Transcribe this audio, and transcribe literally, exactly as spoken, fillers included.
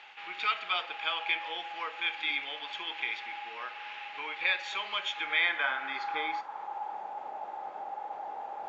We've talked about the Pelican oh four fifty mobile tool case before, but we've had so much demand on these cases